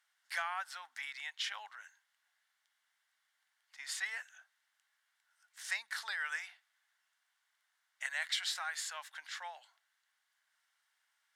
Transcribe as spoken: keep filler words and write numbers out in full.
God's obedient children. Do you see it? Think clearly and exercise self-control.